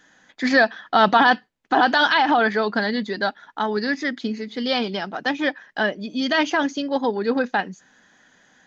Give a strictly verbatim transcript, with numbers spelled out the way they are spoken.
就是呃把它把它当爱好的时候，可能就觉得啊，我就是平时去练一练吧。但是呃一一旦上心过后，我就会反思。